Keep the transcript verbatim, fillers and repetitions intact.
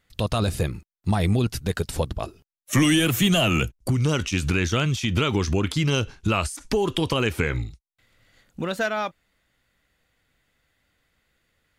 Total F M. Mai mult decât fotbal. Fluier final cu Narcis Drejan și Dragoș Borchină la Sport Total F M. Bună seara!